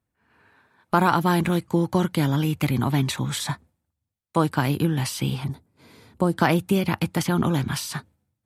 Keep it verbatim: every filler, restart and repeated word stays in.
Vara-avain roikkuu korkealla liiterin oven suussa. Poika ei yllä siihen. Poika ei tiedä, että se on olemassa.